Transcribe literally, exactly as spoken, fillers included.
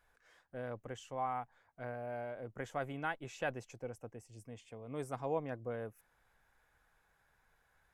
е, прийшла, е, прийшла війна і ще десь чотириста тисяч знищили. Ну і загалом, якби...